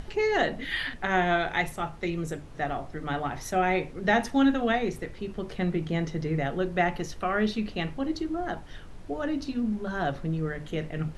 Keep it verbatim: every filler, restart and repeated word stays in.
Good. Uh, I saw themes of that all through my life. So I that's one of the ways that people can begin to do that. Look back as far as you can. What did you love? What did you love when you were a kid, and